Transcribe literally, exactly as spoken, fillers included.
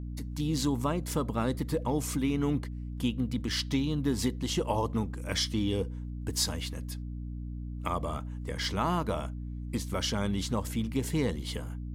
die so weit verbreitete Auflehnung gegen die bestehende sittliche Ordnung erstehe, bezeichnet. Aber der Schlager ist wahrscheinlich noch viel gefährlicher.